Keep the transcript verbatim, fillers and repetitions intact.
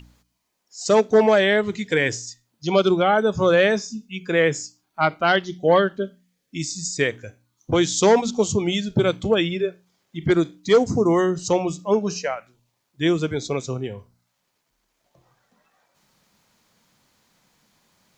São como a erva que cresce. De madrugada floresce e cresce, à tarde corta e se seca. Pois somos consumidos pela tua ira e pelo teu furor somos angustiados. Deus abençoe nossa reunião.